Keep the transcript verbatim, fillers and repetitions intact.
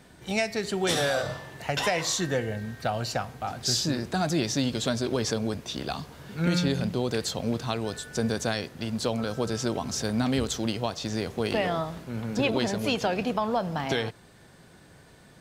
应该这是为了还在世的人着想吧？就是，是当然这也是一个算是卫生问题啦。 因为其实很多的宠物，它如果真的在临终了，或者是往生，那没有处理的话，其实也会有。对啊，你也不可能自己找一个地方乱埋。对。